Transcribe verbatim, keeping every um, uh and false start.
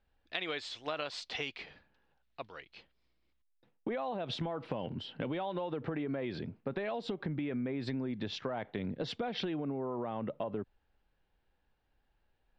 Anyways, let us take a break. We all have smartphones, and we all know they're pretty amazing, but they also can be amazingly distracting, especially when we're around other people.